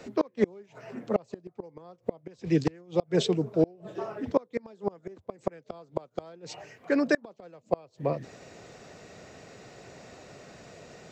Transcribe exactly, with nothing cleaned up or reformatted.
Estou aqui hoje para ser diplomático, com a bênção de Deus, a bênção do povo. Estou aqui mais uma vez para enfrentar as batalhas, porque não tem batalha fácil, mano.